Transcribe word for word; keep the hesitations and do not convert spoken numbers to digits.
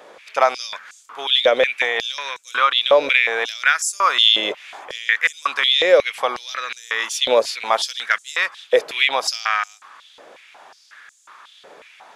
mostrando públicamente el logo, color y nombre del abrazo, y eh, en Montevideo, que fue el lugar donde hicimos mayor hincapié, estuvimos a